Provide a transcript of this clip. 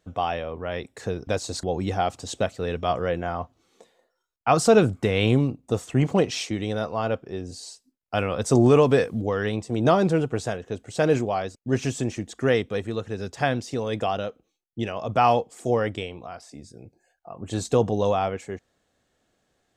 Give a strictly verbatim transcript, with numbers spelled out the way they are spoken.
bio, right? Because that's just what we have to speculate about right now. Outside of Dame, the three-point shooting in that lineup is, I don't know, it's a little bit worrying to me. Not in terms of percentage, because percentage-wise, Richardson shoots great, but if you look at his attempts, he only got up, you know, about four a game last season, uh, which is still below average for